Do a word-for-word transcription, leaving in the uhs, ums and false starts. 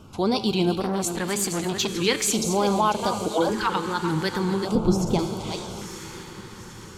Фона Ирина Бурмистрова. Сегодня четверг, седьмое марта. Коротко о главном в этом выпуске.